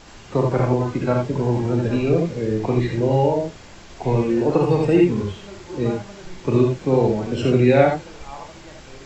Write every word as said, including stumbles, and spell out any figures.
por rompicarse con un anterior, eh, colisionó con otros dos vehículos, eh, producto de su habilidad